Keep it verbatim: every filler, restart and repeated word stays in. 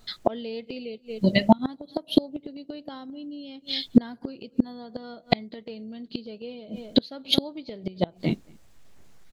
और लेट ही late late होते हैं। वहाँ तो सब सो भी क्योंकि कोई काम ही नहीं है, ना कोई इतना ज़्यादा एंटरटेनमेंट की जगह है, तो सब सो भी जल्दी जाते हैं।